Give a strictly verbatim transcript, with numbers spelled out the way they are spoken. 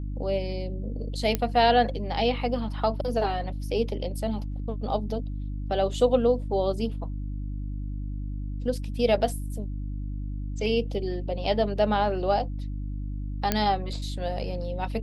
وشايفة فعلا ان اي حاجة هتحافظ على نفسية الانسان هتكون افضل. فلو شغله في وظيفة فلوس كتيرة بس نفسية البني ادم ده مع الوقت، انا مش يعني مع فكرة